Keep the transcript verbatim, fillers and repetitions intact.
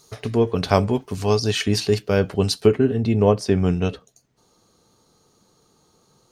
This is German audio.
Magdeburg und Hamburg, bevor sie schließlich bei Brunsbüttel in die Nordsee mündet.